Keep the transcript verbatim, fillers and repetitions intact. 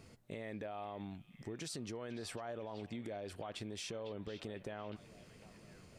And um, we're just enjoying this ride along with you guys, watching this show and breaking it down.